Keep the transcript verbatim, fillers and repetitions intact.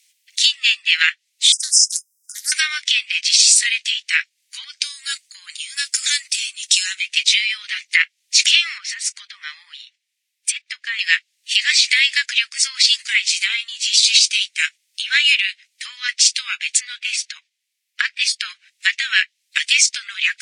近年では、首都神奈川県で実施されていた高等学校入学判定に極めて重要だった試験を指すことが多い。Z 会が東大学緑造新会時代に実施していた、いわゆる等圧値とは別のテスト。アテスト、またはアテストの略